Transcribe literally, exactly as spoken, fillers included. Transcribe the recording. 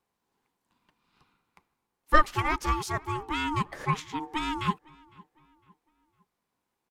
Folks, can I tell you something? Being a Christian, being a